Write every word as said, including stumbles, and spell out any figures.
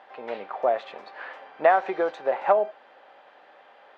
any questions. Now if you go to the help